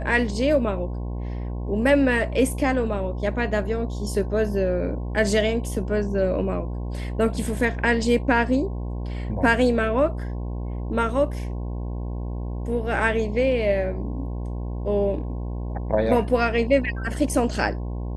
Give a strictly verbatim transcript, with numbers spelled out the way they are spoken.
Alger au Maroc. Ou même euh, escale au Maroc. Il n'y a pas d'avion qui se pose, euh, algérien qui se pose euh, au Maroc. Donc, il faut faire Alger-Paris, Ouais. Paris-Maroc, Maroc pour arriver euh, au... Bon, Incroyable. pour arriver vers l'Afrique centrale.